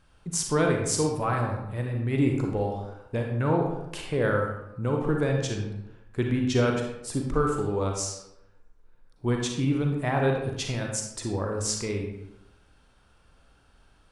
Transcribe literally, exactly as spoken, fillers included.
It's spreading so violent and immediatable that no care, no prevention could be judged superfluous, which even added a chance to our escape.